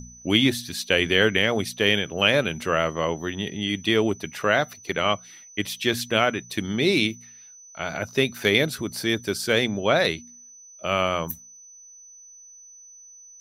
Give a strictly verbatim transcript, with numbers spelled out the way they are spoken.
we used to stay there. Now we stay in Atlanta and drive over, and you, you deal with the traffic and all. It's just not it to me. I, I think fans would see it the same way. Um,